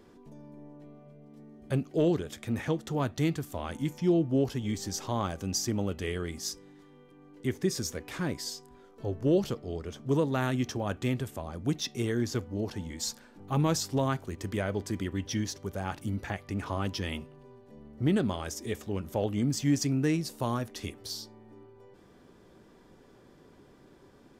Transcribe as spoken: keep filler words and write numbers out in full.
An audit can help to identify if your water use is higher than similar dairies. If this is the case, a water audit will allow you to identify which areas of water use are most likely to be able to be reduced without impacting hygiene. Minimise effluent volumes using these five tips.